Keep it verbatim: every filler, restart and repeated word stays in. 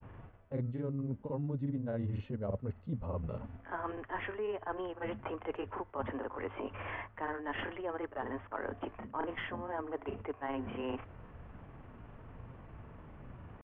একজন কর্মজীবী নারী হিসেবে আপনার কি ভাবনা? আসলে আমি এবারের থিমটাকে খুব পছন্দ করেছি, কারণ আসলে আমাদের ব্যালেন্স করা উচিত। অনেক সময় আমরা দেখতে পাই যে